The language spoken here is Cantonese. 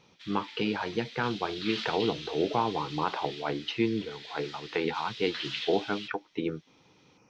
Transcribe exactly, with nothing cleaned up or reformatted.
麥記係一間位於九龍土瓜灣馬頭圍邨洋葵樓地下嘅鹽府香燭店